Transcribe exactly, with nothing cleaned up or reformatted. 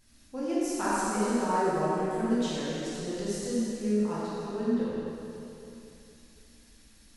William's fascinated eye wandered from the cherries to the distant view out of the window.